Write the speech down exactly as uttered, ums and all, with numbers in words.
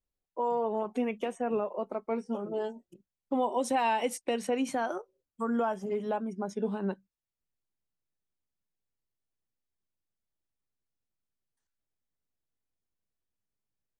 o tiene que hacerlo otra persona. Como, o sea, es tercerizado o lo hace la misma cirujana.